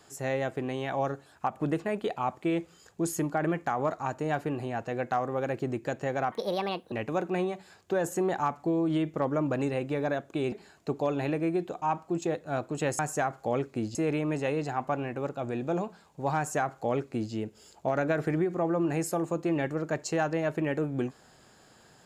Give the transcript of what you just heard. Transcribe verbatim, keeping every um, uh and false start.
है या फिर नहीं है, और आपको देखना है कि आपके उस सिम कार्ड में टावर आते हैं या फिर नहीं आते हैं। अगर टावर वगैरह की दिक्कत है, अगर आपके एरिया में नेटवर्क नहीं है तो ऐसे में आपको ये प्रॉब्लम बनी रहेगी। अगर आपके तो कॉल नहीं लगेगी तो आप कुछ आ, कुछ ऐसा से आप कॉल कीजिए, एरिया में जाइए जहाँ पर नेटवर्क अवेलेबल हो वहाँ से आप कॉल कीजिए। और अगर फिर भी प्रॉब्लम नहीं सॉल्व होती है, नेटवर्क अच्छे आते हैं या फिर नेटवर्क बिल्कुल